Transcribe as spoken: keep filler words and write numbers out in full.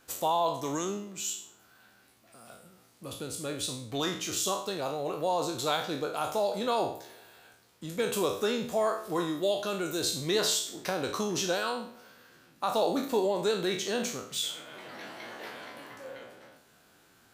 fogged the rooms. Uh, must have been maybe some bleach or something. I don't know what it was exactly, but I thought, you know, you've been to a theme park where you walk under this mist, kind of cools you down. I thought we could put one of them to each entrance.